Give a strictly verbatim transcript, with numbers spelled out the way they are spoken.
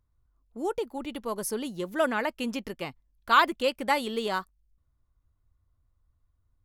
ஊட்டி கூட்டிட்டு போக சொல்லி எவ்ளோ நாளா கெஞ்சிட்டு இருக்கேன். காது கேக்குதா இல்லையா?